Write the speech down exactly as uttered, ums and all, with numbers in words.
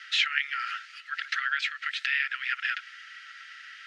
Showing uh, a work in progress real quick today. I know we haven't had